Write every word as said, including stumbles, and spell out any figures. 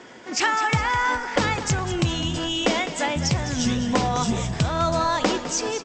超人海中你也在沉默，和我一起。